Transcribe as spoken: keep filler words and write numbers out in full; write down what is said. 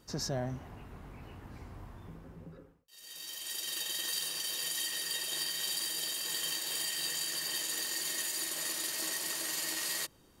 necessary.